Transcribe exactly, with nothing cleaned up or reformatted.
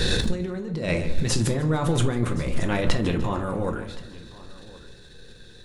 Later in the day, Missus Van Raffles rang for me, and I attended upon her orders.